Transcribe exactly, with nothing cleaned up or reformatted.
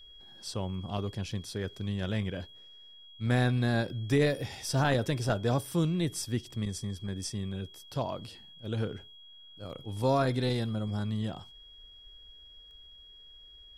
som ja, då kanske inte så jättenya längre. Men det, så här, jag tänker så här, det har funnits viktminskningsmediciner ett tag, eller hur? Ja. Och vad är grejen med de här nya?